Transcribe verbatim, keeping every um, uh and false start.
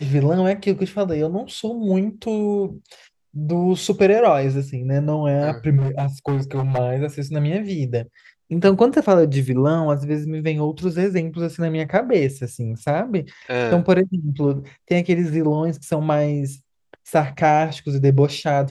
Vilão é aquilo que eu te falei, eu não sou muito dos super-heróis, assim, né? Não é a Ah, prime- as coisas que eu mais assisto na minha vida. Então, quando você fala de vilão, às vezes me vem outros exemplos, assim, na minha cabeça, assim, sabe? Então, ah, por exemplo, tem aqueles vilões que são mais sarcásticos e debochados,